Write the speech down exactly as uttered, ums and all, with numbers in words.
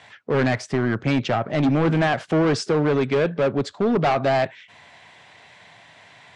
or an exterior paint job. Any more than that, four is still really good. But what's cool about that